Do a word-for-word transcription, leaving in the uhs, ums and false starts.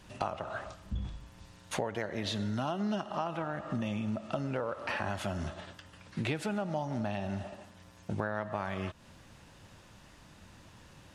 other. For there is none other name under heaven given among men whereby